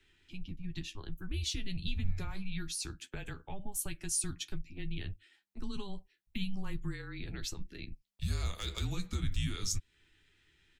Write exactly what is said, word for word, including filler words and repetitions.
can give you additional information and even guide your search better, almost like a search companion, like a little Bing librarian or something. Yeah, I, I like that idea. As